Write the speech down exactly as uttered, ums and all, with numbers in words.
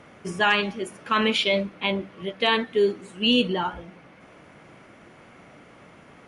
resigned his commission and returned to Zuidlaren.